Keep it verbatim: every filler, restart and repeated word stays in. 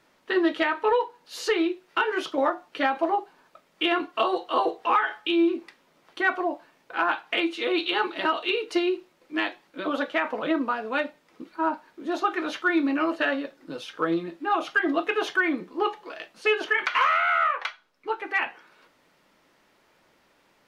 then the capital C underscore capital M O O R E capital uh, H A M L E T. That it was a capital M, by the way. Uh, just look at the screen and it'll tell you. The screen. No, screen. Look at the screen. Look. See the screen. Ah! Look at that.